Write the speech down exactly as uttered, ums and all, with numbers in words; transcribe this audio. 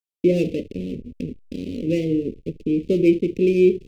ya but uh uh well okay so basically